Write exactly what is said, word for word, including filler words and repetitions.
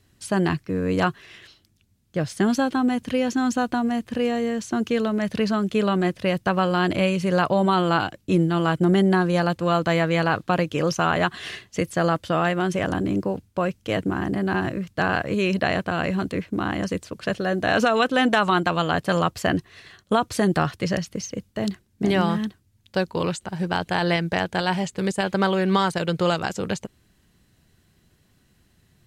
se näkyy ja jos se on sata metriä, se on sata metriä ja jos se on kilometri, se on kilometri. Että tavallaan ei sillä omalla innolla, että no mennään vielä tuolta ja vielä pari kilsaa ja sitten se lapsi on aivan siellä niin kuin poikki, että mä en enää yhtään hiihdä ja tää on ihan tyhmää ja sitten sukset lentää ja sauvat lentää vaan tavallaan, että sen lapsen, lapsen tahtisesti sitten mennään. Joo, toi kuulostaa hyvältä ja lempeältä lähestymiseltä. Mä luin Maaseudun Tulevaisuudesta